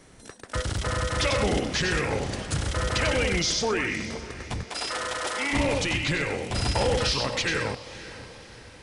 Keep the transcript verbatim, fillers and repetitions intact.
Double kill. Killing spree. Multi-kill. Ultra kill.